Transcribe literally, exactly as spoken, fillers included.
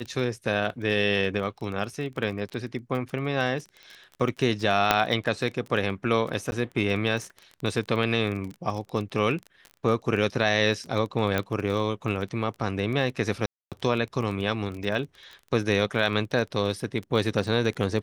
hecho de, esta, de, de vacunarse y prevenir todo ese tipo de enfermedades, porque ya en caso de que, por ejemplo, estas epidemias no se tomen en bajo control, puede ocurrir otra vez algo como había ocurrido con la última pandemia, de que se frenó toda la economía mundial, pues debido claramente a todo este tipo de situaciones de que no se